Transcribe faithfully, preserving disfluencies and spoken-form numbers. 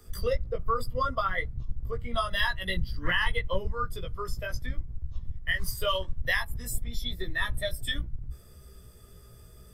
click the first one by clicking on that and then drag it over to the first test tube. And so that's this species in that test tube.